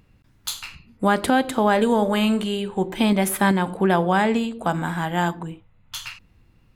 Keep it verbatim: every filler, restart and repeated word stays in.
Watoto walio wengi hupenda sana kula wali kwa maharagwe.